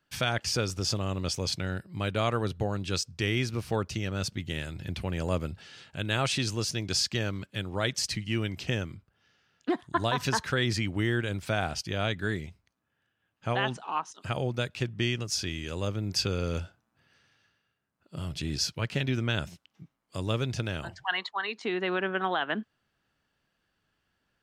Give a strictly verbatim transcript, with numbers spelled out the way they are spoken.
Fact, says this anonymous listener, my daughter was born just days before T M S began in twenty eleven, and now she's listening to Skim and writes to you and Kim. Life is crazy, weird, and fast. Yeah, I agree. How That's old, awesome. How old that kid be? Let's see, eleven to... Oh, geez. Well, I can't do the math. eleven to now. In twenty twenty-two, they would have been eleven.